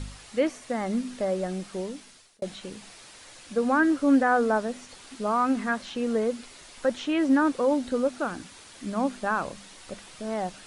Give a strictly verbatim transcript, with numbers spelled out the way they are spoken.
"This then, fair young fool," said she, "the one whom thou lovest, long hath she lived, but she is not old to look on, nor foul, but fair